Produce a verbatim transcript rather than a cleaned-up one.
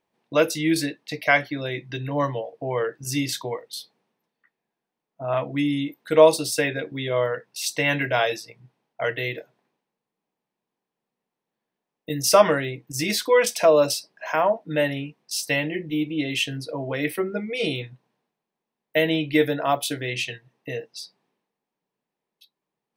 let's use it to calculate the normal, or z-scores. Uh, we could also say that we are standardizing our data. In summary, z-scores tell us how many standard deviations away from the mean any given observation is.